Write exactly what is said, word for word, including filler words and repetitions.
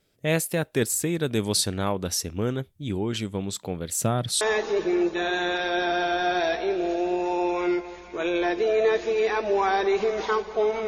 Esta é a terceira devocional da semana e hoje vamos conversar sobre